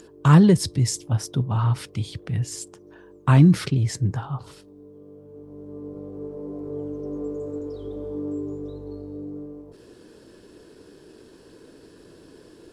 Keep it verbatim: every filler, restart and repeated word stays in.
alles bist, was du wahrhaftig bist, einfließen darf.